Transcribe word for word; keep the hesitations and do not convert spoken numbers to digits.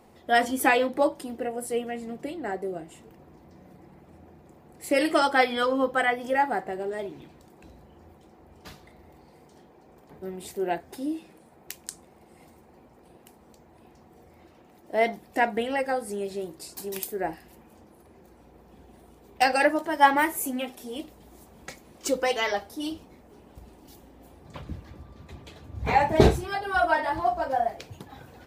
Eu acho que saiu um pouquinho pra vocês, mas não tem nada, eu acho. Se ele colocar de novo, eu vou parar de gravar, tá, galerinha? Vou misturar aqui. É, tá bem legalzinha, gente, de misturar. Agora eu vou pegar a massinha aqui. Deixa eu pegar ela aqui. Ela tá em cima do meu guarda-roupa, galera.